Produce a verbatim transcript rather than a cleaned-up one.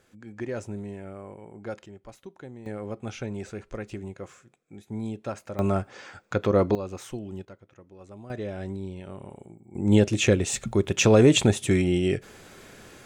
грязными, гадкими поступками в отношении своих противников. Не та сторона, которая была за Сулу, не та, которая была за Мария, они не отличались какой-то человечностью и